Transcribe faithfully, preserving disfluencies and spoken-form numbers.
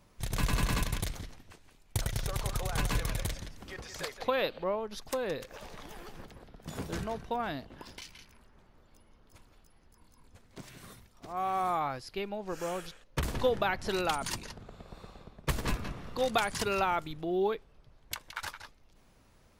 Circle collapse imminent. Get to safety. Quit, bro. Just quit. There's no point. Ah, it's game over, bro. Just go back to the lobby. Go back to the lobby, boy.